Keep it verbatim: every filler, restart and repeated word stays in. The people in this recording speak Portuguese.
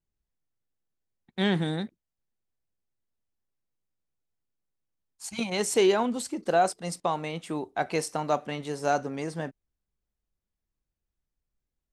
Uhum. Sim, esse aí é um dos que traz principalmente o- a questão do aprendizado mesmo. É